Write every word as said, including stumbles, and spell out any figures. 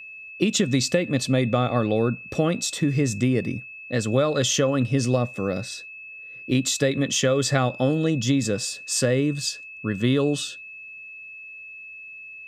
Each of these statements made by our Lord points to His deity, as well as showing His love for us. Each statement shows how only Jesus saves, reveals,